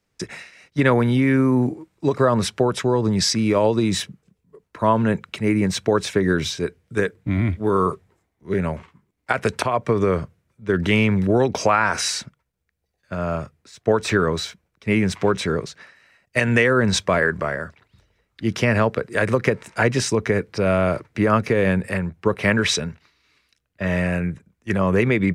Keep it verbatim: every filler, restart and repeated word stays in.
you know, when you look around the sports world and you see all these prominent Canadian sports figures that, that mm-hmm. were, you know, at the top of the their game, world-class uh, sports heroes, Canadian sports heroes, and they're inspired by her. You can't help it. I look at, I just look at uh, Bianca and, and Brooke Henderson, and you know they may be